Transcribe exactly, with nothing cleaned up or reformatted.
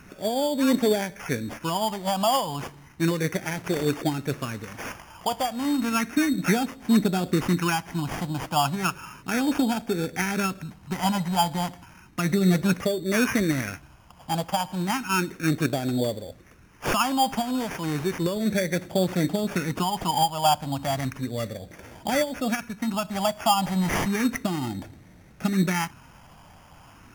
all the interactions for all the M Os in order to accurately quantify this. What that means is I can't just think about this interaction with sigma star here. I also have to add up the energy I get by doing a deprotonation there and attacking that on anti-bonding orbital. Simultaneously, as this lone pair gets closer and closer, it's also overlapping with that empty orbital. I also have to think about the electrons in the C H bond coming back